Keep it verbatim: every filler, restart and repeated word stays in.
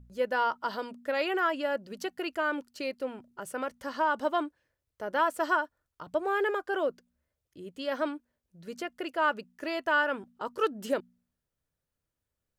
यदा अहं क्रयणाय द्विचक्रिकां चेतुम् असमर्थः अभवं तदा सः अपमानम् अकरोत् इति अहं द्विचक्रिकाविक्रेतारम् अक्रुध्यम्।